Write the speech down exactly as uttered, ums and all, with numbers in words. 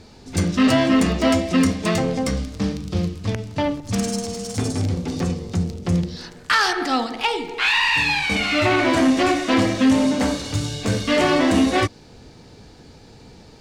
I'm going eight.